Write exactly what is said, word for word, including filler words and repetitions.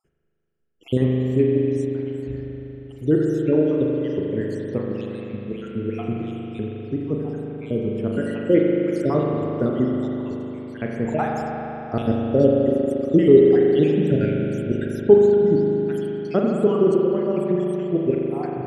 And it's, there's no other there's something which we around and people of each other. Hey, stop, stop people. Exercise. Uh, but we were like, this time, it's supposed to be. I'm just going to go on